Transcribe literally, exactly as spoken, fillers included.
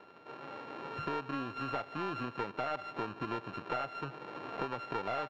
sobre os desafios enfrentados como piloto de caça, como astronauta.